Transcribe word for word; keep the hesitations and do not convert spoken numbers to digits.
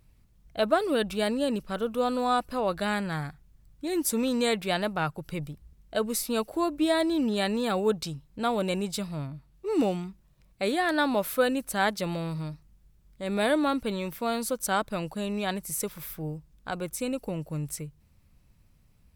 Ɛba no aduane a nipa dodoɔ no apɛ wɔ Ghana a, yɛntumi nyɛ aduane baako pɛ bi. Abusuakuo biara ne nnuane a wodi na wɔn ani gye ho. Mmom, ɛyɛ a na mmɔfra ani taa gye mo ho. Mmarima mpanyimfo nso taa pɛ nkwa nnuane te sɛ fufuo, abatie ne konkonte.